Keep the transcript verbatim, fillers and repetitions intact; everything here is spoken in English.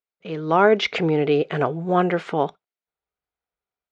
a large community and a wonderful